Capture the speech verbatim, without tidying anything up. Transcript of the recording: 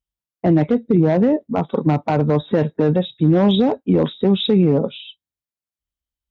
En aquest període va formar part del cercle d'Espinosa i els seus seguidors.